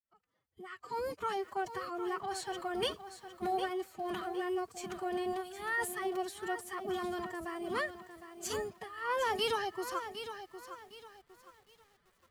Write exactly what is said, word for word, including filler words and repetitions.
लाखौं प्रयोगकर्ताहरूलाई असर गर्ने मोबाइल फोनहरूलाई लक्षित गर्ने नयाँ साइबर सुरक्षा उल्लङ्घनका बारेमा चिन्ता लागिरहेको छ।